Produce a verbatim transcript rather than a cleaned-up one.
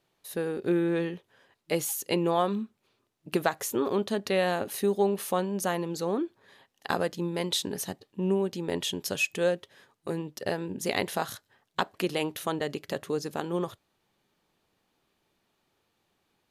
für Öl ist enorm gewachsen unter der Führung von seinem Sohn. Aber die Menschen, es hat nur die Menschen zerstört und ähm, sie einfach abgelenkt von der Diktatur. Sie waren nur noch